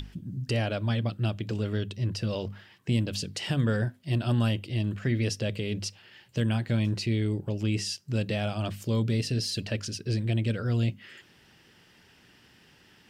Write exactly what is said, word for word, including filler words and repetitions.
data might not be delivered until the end of September. And unlike in previous decades, they're not going to release the data on a flow basis, so Texas isn't going to get it early.